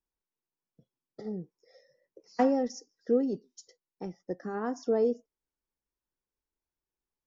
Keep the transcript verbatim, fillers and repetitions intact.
Tires screeched as the car raced.